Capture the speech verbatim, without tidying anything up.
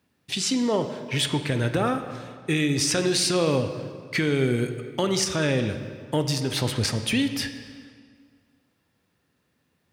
difficilement jusqu'au Canada, et ça ne sort qu'en Israël en dix-neuf cent soixante-huit,